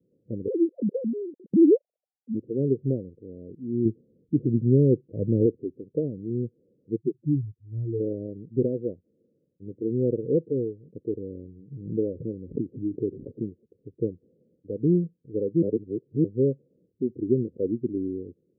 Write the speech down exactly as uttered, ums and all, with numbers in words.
начинались маленького, и их объединяет одна общая черта, они в этой стиле начинали выражать. Например, Apple, которая была основана в тысяча девятьсот семьдесят шестом году, зародилась в у приемных родителей